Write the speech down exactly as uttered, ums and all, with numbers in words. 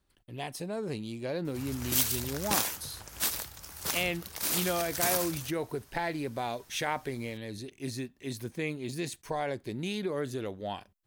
And that's another thing. You got to know your needs and your wants. And, you know, like I always joke with Patty about shopping, and is, is it is the thing, is this product a need or is it a want?